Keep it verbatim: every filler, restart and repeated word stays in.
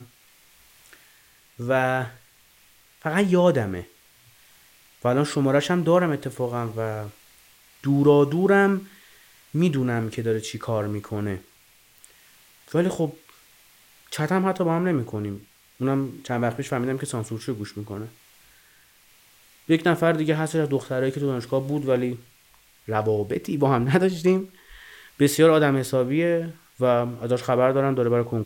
و فقط یادمه و الان شمارش هم دارم اتفاقا و دورا دورم میدونم که داره چی کار میکنه، ولی خب چت هم حتی با هم نمی کنیم. اونم چند وقت پیش فهمیدم که سانسورشو گوش میکنه. یک نفر دیگه هست از دخترایی که تو دانشگاه بود ولی روابطی با هم نداشتیم، بسیار آدم حسابیه و ازش خبر دارم داره برای کنکور